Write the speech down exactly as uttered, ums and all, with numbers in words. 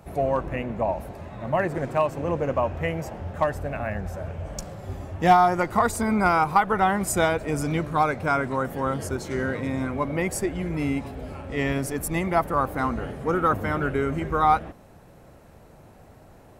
for Ping Golf. Now Marty's going to tell us a little bit about Ping's Karsten iron set. Yeah, the Karsten uh, hybrid iron set is a new product category for us this year, and what makes it unique is it's named after our founder. What did our founder do? He brought